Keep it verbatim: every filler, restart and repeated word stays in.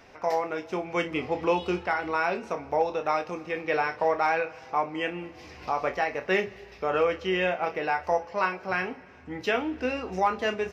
co nơi chung vinh bị phục lô cứ càng lớn sầm bầu từ đôi thôn thiên cái là co đai ở miền ở phải chạy cái tê rồi đôi chia cái là co khlang kháng chứng cứ von trên